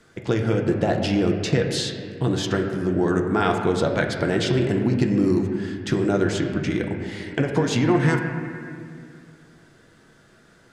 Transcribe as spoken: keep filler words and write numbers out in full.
likelihood that that geo tips on the strength of the word of mouth goes up exponentially, and we can move to another super geo. And of course, you don't have